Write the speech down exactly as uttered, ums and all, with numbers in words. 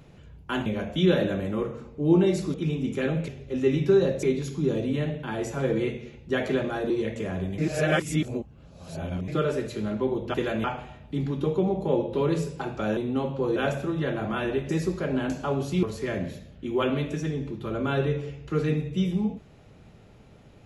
A negativa de la menor hubo una discusión y le indicaron que el delito de que ellos cuidarían a esa bebé ya que la madre iba a quedar en el racismo. O sea, la seccional Bogotá de la N E A le imputó como coautores al padre no padrastro y a la madre sexo carnal abusivo de catorce años. Igualmente se le imputó a la madre proxenetismo